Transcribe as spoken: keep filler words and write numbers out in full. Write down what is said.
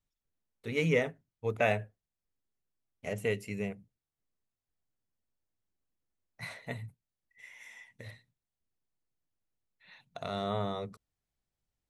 तो यही है, होता है ऐसे चीजें। आ,